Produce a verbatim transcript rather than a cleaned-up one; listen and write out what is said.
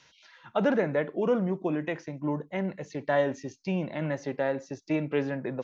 Other than that, oral mucolytics include N-acetylcysteine. N-acetylcysteine present in the